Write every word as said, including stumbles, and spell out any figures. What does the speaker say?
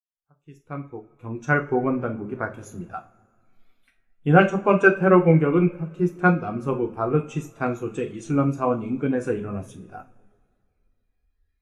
파키스탄 경찰 보건당국이 밝혔습니다. 이날 첫 번째 테러 공격은 파키스탄 남서부 발루치스탄 소재 이슬람 사원 인근에서 일어났습니다.